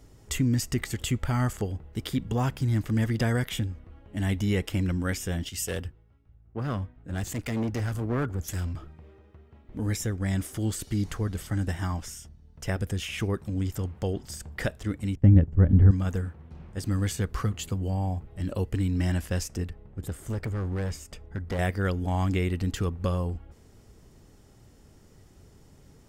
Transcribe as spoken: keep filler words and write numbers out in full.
Two mystics are too powerful. They keep blocking him from every direction. An idea came to Marissa and she said, "Well, then I think I need to have a word with them." Marissa ran full speed toward the front of the house. Tabitha's short and lethal bolts cut through anything that threatened her mother. As Marissa approached the wall, an opening manifested. With a flick of her wrist, her dagger elongated into a bow.